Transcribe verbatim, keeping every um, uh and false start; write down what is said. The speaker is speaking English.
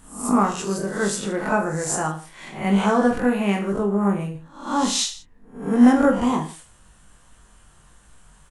March was the first to recover herself and held up her hand with a warning. Hush! Remember Beth.